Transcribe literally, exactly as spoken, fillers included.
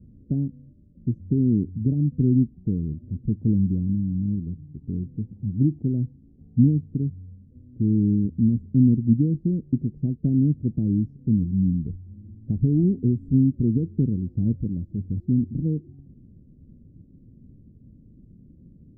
está este gran producto del café colombiano, uno de los productos agrícolas nuestros que nos enorgullece y que exalta a nuestro país en el mundo. Café U es un proyecto realizado por la Asociación Red